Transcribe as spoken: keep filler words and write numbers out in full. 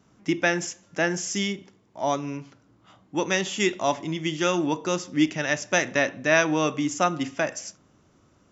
dependency on workmanship of individual workers we can expect that there will be some defects